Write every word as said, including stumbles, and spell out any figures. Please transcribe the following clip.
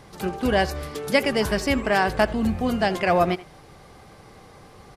estructures, ja que des de sempre ha estat un punt d'encreuament.